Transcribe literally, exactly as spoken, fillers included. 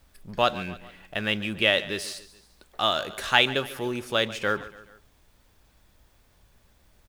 button, and then you get this uh, kind of fully fledged, or